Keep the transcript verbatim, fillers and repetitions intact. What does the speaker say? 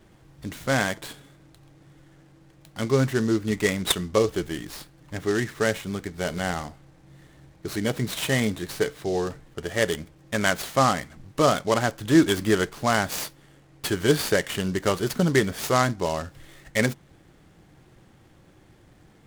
In fact, I'm going to remove new games from both of these. And if we refresh and look at that now, you'll see nothing's changed except for, for the heading, and that's fine. But what I have to do is give a class to this section because it's going to be in the sidebar, and it's